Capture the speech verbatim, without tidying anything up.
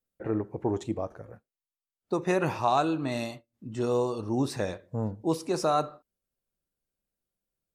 Lateral approach کی بات کر رہے ہیں. تو پھر حال میں جو روس ہے اس کے ساتھ